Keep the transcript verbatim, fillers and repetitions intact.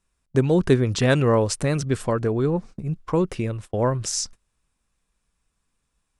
The motive in general stands before the will in protean forms.